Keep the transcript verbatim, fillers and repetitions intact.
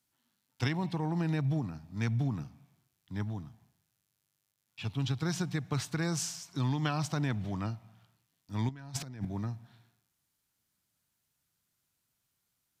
Trăim într-o lume nebună, nebună, nebună. Și atunci trebuie să te păstrezi în lumea asta nebună, în lumea asta nebună,